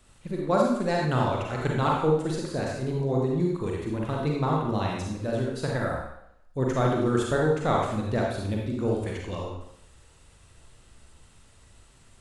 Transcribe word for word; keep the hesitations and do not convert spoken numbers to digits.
If it wasn't for that knowledge, I could not hope for success any more than you could if you went hunting mountain lions in the desert of Sahara, or tried to lure speckled trout from the depths of an empty goldfish globe.